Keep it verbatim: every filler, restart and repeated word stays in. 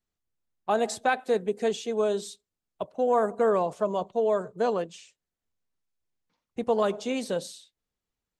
unexpected because she was a poor girl from a poor village. People like Jesus